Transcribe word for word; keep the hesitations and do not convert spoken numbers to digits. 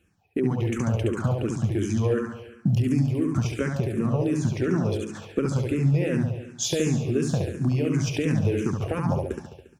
in what you're trying to accomplish, because you're giving your perspective, not only as a journalist, but as a gay man, saying, listen, we understand there's a problem.